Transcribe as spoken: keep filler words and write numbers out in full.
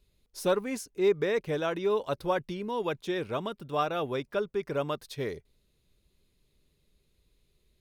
Service એ બે ખેલાડીઓ અથવા ટીમો વચ્ચે રમત દ્વારા વૈકલ્પિક રમત છે.